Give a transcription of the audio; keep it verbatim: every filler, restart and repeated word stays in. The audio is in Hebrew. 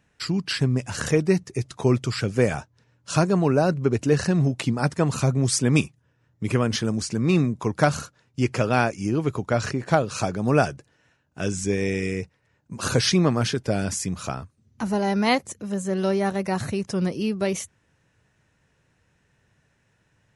שוט שמאחדת את כל תושביה. חג המולד בבית לחם הוא כמעט גם חג מוסלמי, מכיוון שלמוסלמים כל כך יקרה העיר וכל כך יקר חג המולד. אז uh, חשים ממש את השמחה. אבל האמת, וזה לא יהיה הרגע הכי עיתונאי בהיסטוריה,